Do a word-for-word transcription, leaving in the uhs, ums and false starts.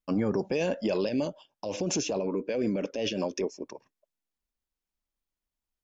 la Unió Europea i el lema "El Fons Social Europeu inverteix en el teu futur".